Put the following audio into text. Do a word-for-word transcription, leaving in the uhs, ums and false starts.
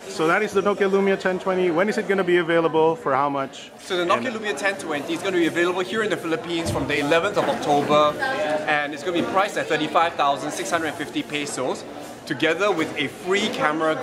So that is the Nokia Lumia ten twenty. When is it going to be available? For how much? So the Nokia and Lumia ten twenty is going to be available here in the Philippines from the eleventh of October, and it's going to be priced at thirty-five thousand six hundred fifty pesos, together with a free camera